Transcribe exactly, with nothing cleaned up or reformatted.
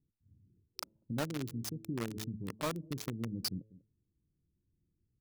Another is in situations where artificial limits emerge.